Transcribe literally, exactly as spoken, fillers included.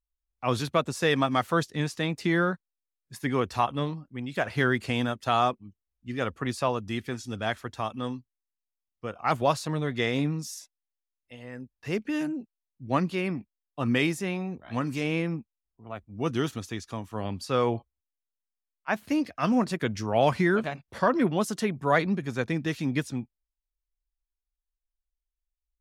I was just about to say my, my first instinct here is to go with Tottenham. I mean, you got Harry Kane up top. You've got a pretty solid defense in the back for Tottenham. But I've watched some of their games, and they've been one game amazing, right. one game like, where'd those mistakes come from? So I think I'm going to take a draw here. Okay. Part of me wants to take Brighton because I think they can get some